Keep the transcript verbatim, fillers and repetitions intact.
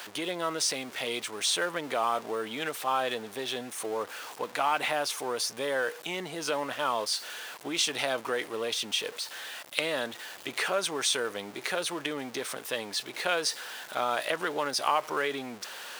getting on the same page. We're serving God. We're unified in the vision for what God has for us there in his own house. We should have great relationships. And because we're serving, because we're doing different things, because uh, everyone is operating